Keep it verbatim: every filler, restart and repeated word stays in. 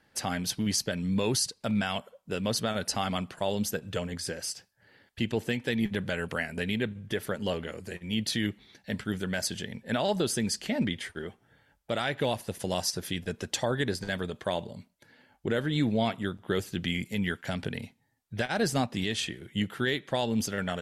times we spend most amount, the most amount of time on problems that don't exist. People think they need a better brand. They need a different logo. They need to improve their messaging. And all of those things can be true. But I go off the philosophy that the target is never the problem. Whatever you want your growth to be in your company, that is not the issue. You create problems that are not